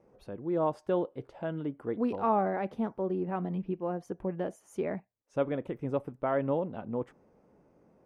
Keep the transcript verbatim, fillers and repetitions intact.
episode. We are still eternally grateful. We are. I can't believe how many people have supported us this year. So we're going to kick things off with Barry Norton at North.